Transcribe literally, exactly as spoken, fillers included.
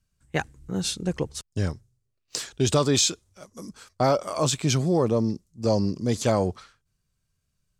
Ja, dat, is, dat klopt. Ja. Dus dat is... Maar als ik je zo hoor, dan, dan met jouw